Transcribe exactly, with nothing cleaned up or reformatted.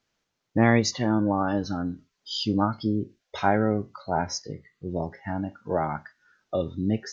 Marystown lies on hummocky pyroclastic volcanic rock of mixed